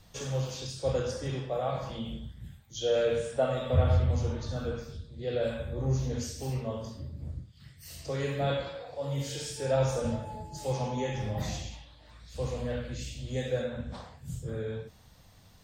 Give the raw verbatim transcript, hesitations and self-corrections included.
może się składać z wielu parafii, że w danej parafii może być nawet wiele różnych wspólnot, to jednak oni wszyscy razem tworzą jedność, tworzą jakiś jeden